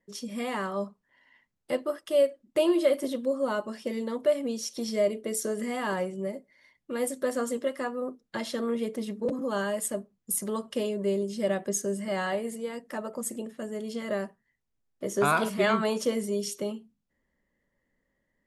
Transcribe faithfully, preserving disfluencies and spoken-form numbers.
Real. É porque tem um jeito de burlar, porque ele não permite que gere pessoas reais, né? Mas o pessoal sempre acaba achando um jeito de burlar essa, esse bloqueio dele de gerar pessoas reais e acaba conseguindo fazer ele gerar pessoas que Ah, sim. realmente existem.